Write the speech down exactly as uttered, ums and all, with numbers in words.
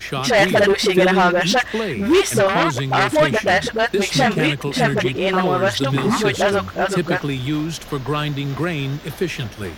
saját felelősségére hallgassa, viszont a folytatásokat még semmi, sem pedig én nem olvastam, úgyhogy azok, azokat